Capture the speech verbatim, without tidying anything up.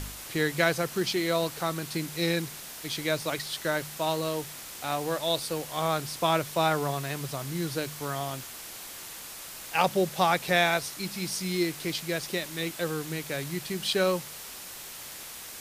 Period. Guys, I appreciate you all commenting in. Make sure you guys like, subscribe, follow. Uh, we're also on Spotify. We're on Amazon Music. We're on Apple Podcasts, et cetera. In case you guys can't make ever make a YouTube show.